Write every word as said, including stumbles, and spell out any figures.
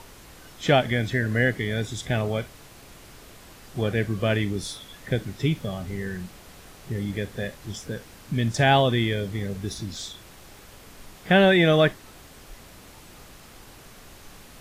shotguns here in America. You know, this is kind of what what everybody was cutting their teeth on here, and you know, you get that just that mentality of, you know, this is kind of, you know, like